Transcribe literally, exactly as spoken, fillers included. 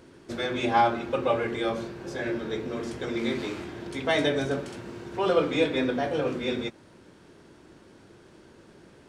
Where we have equal probability of like nodes communicating, we find that there's a flow level B L B and the packet level B L B.